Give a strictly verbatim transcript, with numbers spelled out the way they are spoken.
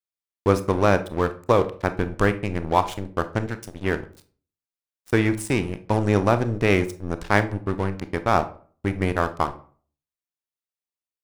was the ledge where float had been breaking and washing for hundreds of years. So you'd see, only eleven days from the time we were going to give up, we'd made our find.